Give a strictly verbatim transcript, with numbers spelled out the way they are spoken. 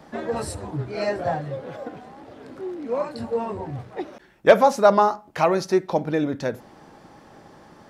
Go school. Yes, darling. You want to go home? Yeah, first Dama Currency Company Limited.